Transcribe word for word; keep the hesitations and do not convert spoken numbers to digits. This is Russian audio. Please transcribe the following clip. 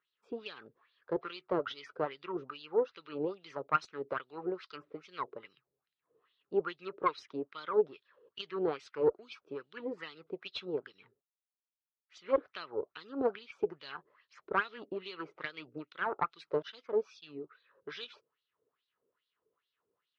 россиян, которые также искали дружбы его, чтобы иметь безопасную торговлю с Константинополем. Ибо Днепровские пороги и Дунайское устье были заняты печенегами. Сверх того, они могли всегда с правой и левой стороны Днепра опустошать Россию, жечь